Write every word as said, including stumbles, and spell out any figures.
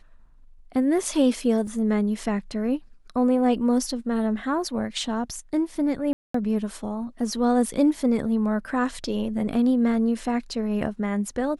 And this hayfield's the manufactory, only like most of Madame How's workshops, infinitely more beautiful, as well as infinitely more crafty than any manufactory of man's building.